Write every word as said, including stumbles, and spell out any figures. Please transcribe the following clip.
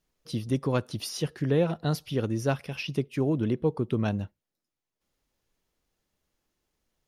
Les motifs décoratifs circulaires inspirent des arcs architecturaux de l'époque ottomane.